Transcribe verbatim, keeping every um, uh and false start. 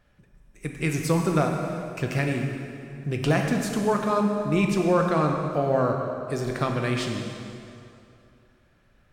It, is it something that Kilkenny neglected to work on, need to work on, or is it a combination?